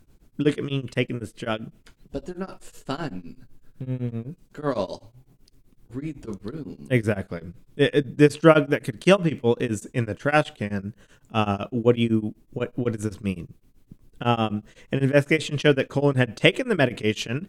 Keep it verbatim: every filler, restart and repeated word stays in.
Look at me taking this drug. But they're not fun. Mm-hmm. Girl, read the room. Exactly. It, it, this drug that could kill people is in the trash can. Uh, what do you? What What does this mean? Um, an investigation showed that Colin had taken the medication